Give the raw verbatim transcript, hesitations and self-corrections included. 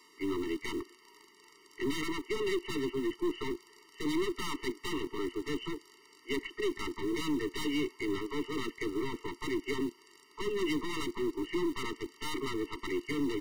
latinoamericana. En la grabación hecha de su discurso, se nota afectado por el suceso y explica con gran detalle en las dos horas que duró su aparición cómo llegó a la conclusión para aceptar la desaparición del